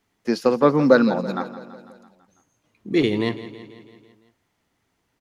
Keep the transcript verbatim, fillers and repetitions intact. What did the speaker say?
Sì, è stato proprio un bel Modena. Bene.